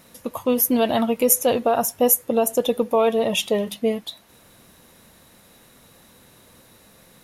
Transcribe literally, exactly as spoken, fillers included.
begrüßen, wenn ein Register über asbestbelastete Gebäude erstellt wird.